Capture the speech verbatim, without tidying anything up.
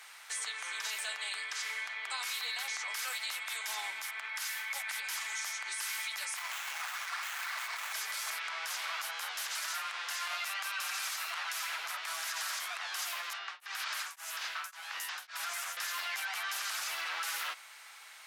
C'est le plus basané. Parmi les lâches employés durant aucune couche ne suffit à se...